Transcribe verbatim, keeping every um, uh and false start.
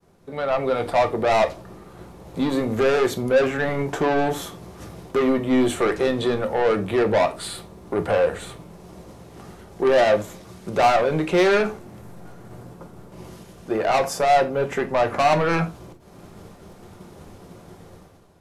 I'm going to talk about using various measuring tools that you would use for engine or gearbox repairs. We have the dial indicator, the outside metric micrometer,